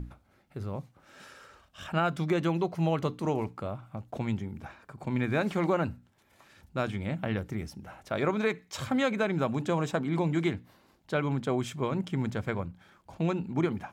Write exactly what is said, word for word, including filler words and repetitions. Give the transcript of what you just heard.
해서 하나 두 개 정도 구멍을 더 뚫어볼까 고민 중입니다. 그 고민에 대한 결과는 나중에 알려드리겠습니다. 자, 여러분들의 참여 기다립니다. 문자번호 샵 일공육일, 짧은 문자 오십 원, 긴 문자 백 원, 콩은 무료입니다.